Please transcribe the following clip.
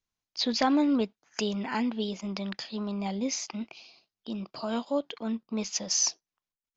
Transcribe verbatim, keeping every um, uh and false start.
Zusammen mit den anwesenden Kriminalisten in Poirot und Misses